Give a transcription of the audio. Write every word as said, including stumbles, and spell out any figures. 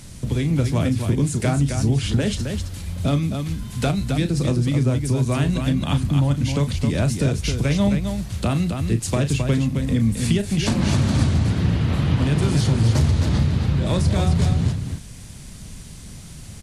bringen. Das war eigentlich für uns gar nicht so schlecht. Ähm, dann wird es also wie gesagt so sein, im achten, neunten Stock die erste Sprengung, dann die zweite Sprengung im vierten Stock. Und jetzt ist es schon so. Der Oscar